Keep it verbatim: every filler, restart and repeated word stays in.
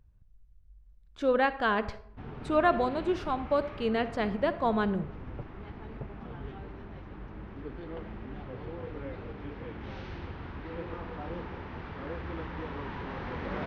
চোরা কাঠ, চোরা বনজ সম্পদ কেনার চাহিদা কমানো।